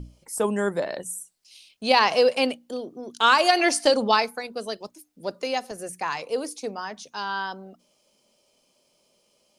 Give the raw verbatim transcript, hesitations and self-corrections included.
so nervous. Yeah, it, and I understood why Frank was like, "What the what the f is this guy?" It was too much. Um,